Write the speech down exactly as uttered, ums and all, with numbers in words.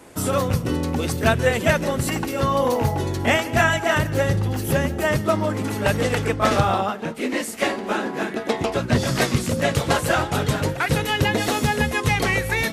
Tu estrategia consistió en callarte tu secreto, amor, y tú la tienes que pagar. La tienes que pagar, todito daño que me hiciste no vas a pagar.